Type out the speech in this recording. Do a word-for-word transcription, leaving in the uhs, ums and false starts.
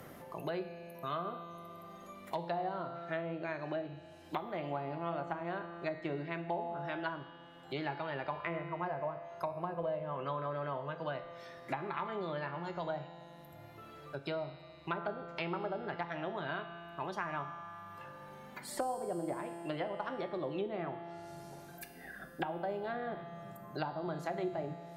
Còn B đó. Ok á, hai A cộng B bấm đàng hoàng thôi là sai á, ra trừ hai mươi bốn hoặc hai mươi lăm. Vậy là câu này là câu A, không phải là câu A. Câu không phải câu B đâu, no no no no, không phải câu B. Đảm bảo mấy người là không phải câu B. Được chưa? Máy tính, em bấm máy tính là chắc ăn đúng rồi á, không có sai đâu. So bây giờ mình giải, mình giải câu tám giải tự luận như thế nào? Đầu tiên á là tụi mình sẽ đi tìm